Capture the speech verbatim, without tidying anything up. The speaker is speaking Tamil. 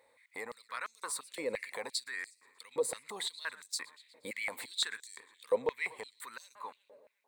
என்னோட பரம்பரை சொத்து எனக்கு கிடைச்சது ரொம்ப சந்தோஷமா இருந்துச்சு. இது என் ஃபியூச்சருக்கு ரொம்பவே ஹெல்ப்ஃபுல்லா இருக்கும்.